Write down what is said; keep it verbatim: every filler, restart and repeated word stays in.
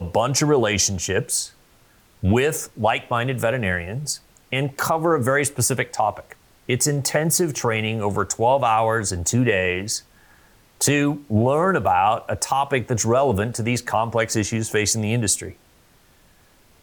bunch of relationships with like-minded veterinarians and cover a very specific topic. It's intensive training over twelve hours and two days to learn about a topic that's relevant to these complex issues facing the industry.